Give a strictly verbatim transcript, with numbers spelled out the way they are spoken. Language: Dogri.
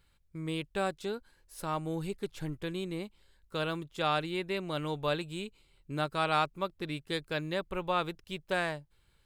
मेटा च सामूहिक छंटनी ने कर्मचारियें दे मनोबल गी नकारात्मक तरीके कन्नै प्रभावत कीता ऐ।